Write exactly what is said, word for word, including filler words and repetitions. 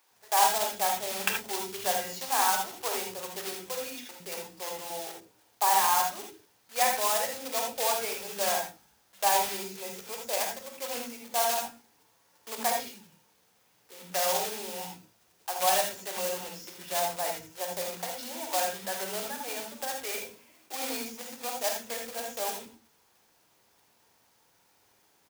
Estava já tendo um curso já destinado, porém pelo período político, o tempo todo parado, e agora a gente não pode ainda dar início nesse processo, porque o município está no cativo. Então, agora essa semana o município já vai já saiu do cadinho, agora a gente está dando andamento para ter o início desse processo de perfuração